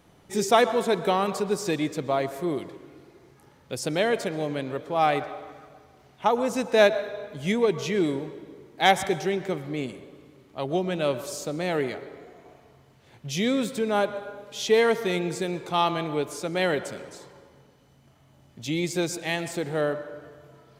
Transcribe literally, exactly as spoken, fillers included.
His disciples had gone to the city to buy food. The Samaritan woman replied, "How is it that you, a Jew, ask a drink of me, a woman of Samaria? Jews do not share things in common with Samaritans." Jesus answered her,